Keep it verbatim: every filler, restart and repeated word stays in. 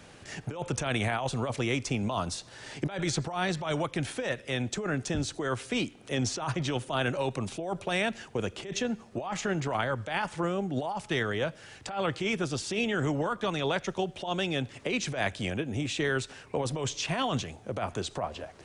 Built the tiny house in roughly eighteen months. You might be surprised by what can fit in two hundred ten square feet. Inside, you'll find an open floor plan with a kitchen, washer and dryer, bathroom, loft area. Tyler Keith is a senior who worked on the electrical, plumbing, and H V A C unit, and he shares what was most challenging about this project.